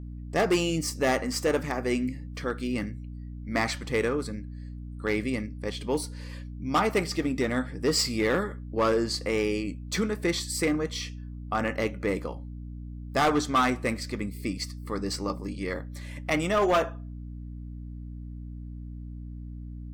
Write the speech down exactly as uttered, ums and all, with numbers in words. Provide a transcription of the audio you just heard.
That means that instead of having turkey and mashed potatoes and gravy and vegetables, my Thanksgiving dinner this year was a tuna fish sandwich on an egg bagel. That was my Thanksgiving feast for this lovely year. And you know what?